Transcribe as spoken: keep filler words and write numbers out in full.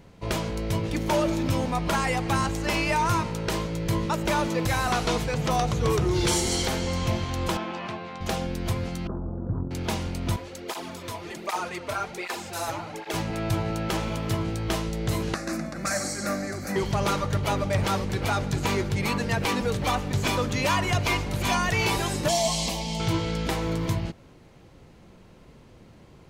Que fosse numa praia passear, mas que ao chegar lá você só chorou. Me falei pra pensar, mas você não me ouviu. Eu falava, cantava, berrava, gritava, dizia: querida, minha vida e meus passos precisam diariamente dos carinhos.